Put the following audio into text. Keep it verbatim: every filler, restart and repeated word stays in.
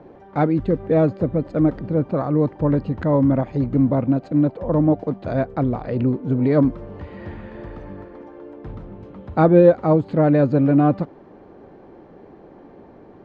ኣብ ኢትዮጵያ ዝተፈጸመ ቅትረት ዓልወት ፖለቲካዊ መራሒ ግንባር ናጽነት ኦሮሞ ቁጥዐ ኣላዒሉ ዝብልዮም ኣብ ኣውስትራልያ ዘለና